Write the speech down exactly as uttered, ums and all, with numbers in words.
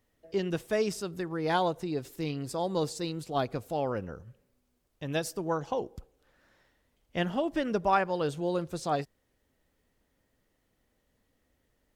in the face of the reality of things, almost seems like a foreigner. And that's the word hope. And hope in the Bible, as we'll emphasize,